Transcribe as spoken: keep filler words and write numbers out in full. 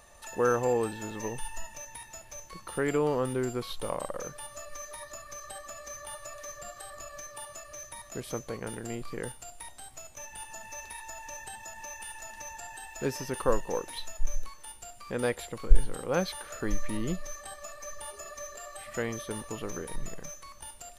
Square hole is visible. The cradle under the star. There's something underneath here. This is a crow corpse. And X completely zero. That's creepy. Strange symbols are written here.